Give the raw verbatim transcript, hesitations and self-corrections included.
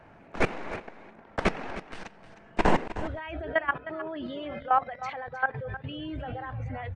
तो गाइस अगर आपको ये व्लॉग अच्छा लगा तो प्लीज़ अगर आप इस